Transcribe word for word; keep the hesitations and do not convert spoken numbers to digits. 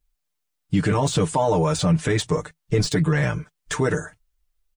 You can also follow us on Facebook, Instagram, Twitter.